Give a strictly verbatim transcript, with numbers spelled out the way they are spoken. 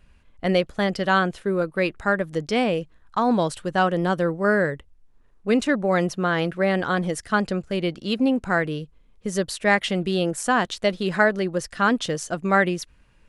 and they planted on through a great part of the day, almost without another word. Winterbourne's mind ran on his contemplated evening party, his abstraction being such that he hardly was conscious of Marty's